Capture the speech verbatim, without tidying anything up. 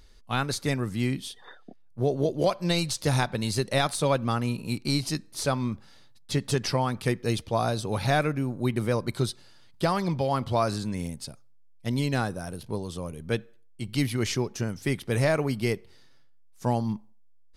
I understand reviews. What what what needs to happen? Is it outside money? Is it some to, to try and keep these players, or how do we develop? Because going and buying players isn't the answer, and you know that as well as I do. But it gives you a short term fix. But how do we get from